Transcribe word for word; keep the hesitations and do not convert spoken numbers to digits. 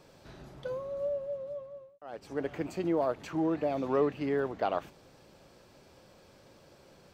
All right, so we're going to continue our tour down the road here. We got our